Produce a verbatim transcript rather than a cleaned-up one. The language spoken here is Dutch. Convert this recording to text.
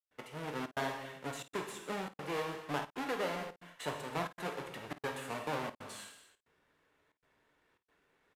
Het hier en daar een spits ongedeeld, maar iedereen zat te wachten op de beurt van Bormans.